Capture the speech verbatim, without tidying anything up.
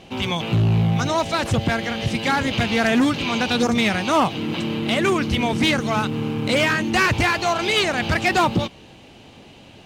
Ma non lo faccio per gratificarvi, per dire è l'ultimo, andate a dormire. No, è l'ultimo, virgola, e andate a dormire, perché dopo